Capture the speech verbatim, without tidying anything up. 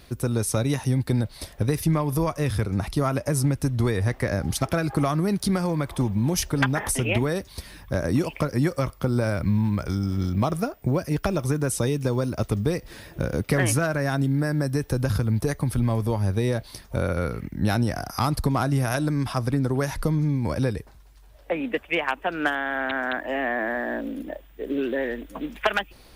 الصريح يمكن هذا في موضوع آخر نحكيه على أزمة الدواء. هكا مش نقرأ لك العنوان كما هو مكتوب: مشكل نقص الدواء يؤرق المرضى ويقلق زاد الصيادلة والأطباء. كوزارة يعني ما مدى التدخل متاعكم في الموضوع هذا؟ يعني عندكم عليها علم، حاضرين رواحكم ولا لا؟ أي بالطبيعة. ثم الفارماسي